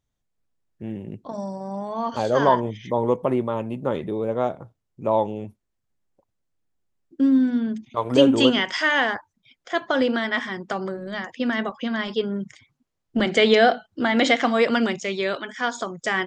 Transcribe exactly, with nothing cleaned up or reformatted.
อืมอ๋ออาจจะต้องค่ะลองลองลดปริมาณนิดหน่อยดูแล้วก็ลองอืมลองจเลือกดูว่าริงๆอ่ะถ้าถ้าปริมาณอาหารต่อมื้ออ่ะพี่ไม้บอกพี่ไม้กินเหมือนจะเยอะไม้ไม่ใช้คำว่าเยอะมันเหมือนจะเยอะมันข้าวสองจาน